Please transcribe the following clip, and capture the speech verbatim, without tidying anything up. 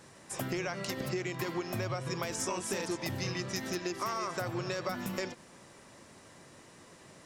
Here I keep hearing they will never see my sunset. So be ability till infinite, uh. I will never empty.